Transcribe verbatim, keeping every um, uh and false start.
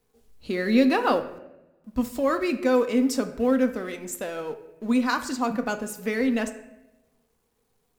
Here you go. Before we go into Lord of the Rings, though, we have to talk about this very ne-